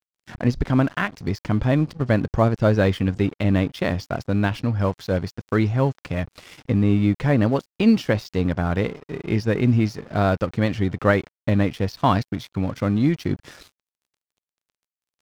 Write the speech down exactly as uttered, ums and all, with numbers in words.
and he's become an activist campaigning to prevent the privatisation of the N H S. That's the National Health Service, the free healthcare in the U K. Now, what's interesting about it is that in his uh, documentary, The Great N H S Heist, which you can watch on YouTube,